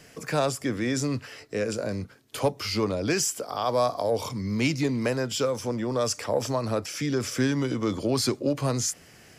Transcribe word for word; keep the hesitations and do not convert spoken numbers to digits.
Podcast gewesen. Er ist ein Top-Journalist, aber auch Medienmanager von Jonas Kaufmann, hat viele Filme über große Opern